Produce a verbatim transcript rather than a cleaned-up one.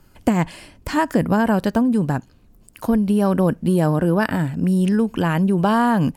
แต่ถ้าเกิดว่าเราจะต้องอยู่แบบคนเดียวโดดเดี่ยวหรือว่าอ่ะมีลูกหลานอยู่บ้าง